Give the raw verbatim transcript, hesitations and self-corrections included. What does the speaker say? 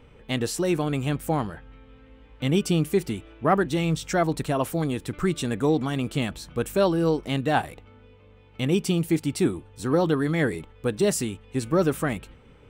and a slave-owning hemp farmer. In eighteen fifty, Robert James traveled to California to preach in the gold mining camps, but fell ill and died. In eighteen fifty-two, Zerelda remarried, but Jesse, his brother Frank,